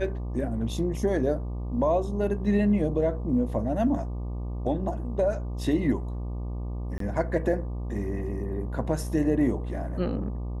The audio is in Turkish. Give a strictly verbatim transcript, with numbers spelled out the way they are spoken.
Evet, yani şimdi şöyle, bazıları direniyor, bırakmıyor falan ama onların da şeyi yok. E, hakikaten e, kapasiteleri yok yani. Hmm.